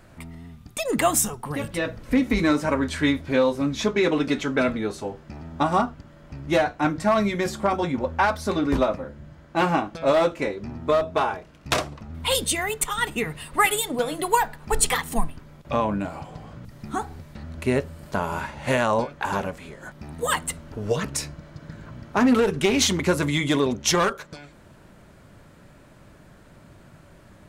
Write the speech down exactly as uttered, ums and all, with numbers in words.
Didn't go so great. Yep, yep. Fifi knows how to retrieve pills, and she'll be able to get your Metamucil. Uh-huh. Yeah, I'm telling you, Miss Crumble, you will absolutely love her. Uh-huh. Okay, bye-bye. Hey, Jerry, Todd here, ready and willing to work. What you got for me? Oh, no. Huh? Get the hell out of here. What? What? I'm in litigation because of you, you little jerk.